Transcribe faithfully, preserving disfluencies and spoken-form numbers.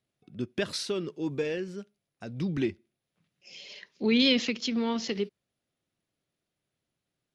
de personnes obèses a doublé. Oui, effectivement, c'est des